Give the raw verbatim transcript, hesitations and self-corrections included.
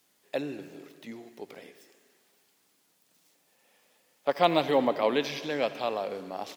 elfur, djúp og breið. Það kann að hljóma gáleysislega að tala um að allt